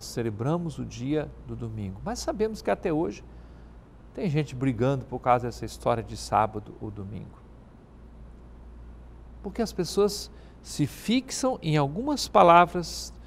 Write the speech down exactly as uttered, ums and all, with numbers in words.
celebramos o dia do domingo, mas sabemos que até hoje tem gente brigando por causa dessa história de sábado ou domingo. Porque as pessoas se fixam em algumas palavras